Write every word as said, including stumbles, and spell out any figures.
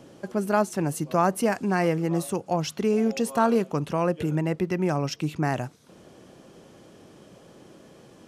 Takva zdravstvena situacija najavljene su oštrije i učestalije kontrole primjene epidemioloških mera.